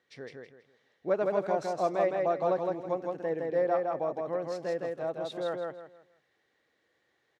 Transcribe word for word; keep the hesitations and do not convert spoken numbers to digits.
Weather forecasts are made by collecting quantitative data about the current state of the atmosphere